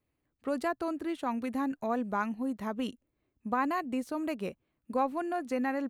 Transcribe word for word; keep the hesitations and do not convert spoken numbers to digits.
ᱯᱨᱚᱡᱟᱛᱚᱱᱛᱨᱤ ᱥᱚᱝᱵᱤᱫᱷᱟᱱ ᱚᱞ ᱵᱟᱝ ᱦᱩᱭ ᱫᱷᱟᱹᱵᱤᱡ ᱵᱟᱱᱟᱨ ᱫᱤᱥᱚᱢ ᱨᱮᱜᱮ ᱜᱚᱵᱷᱚᱨᱱᱚᱨ ᱡᱮᱱᱟᱨᱮᱞ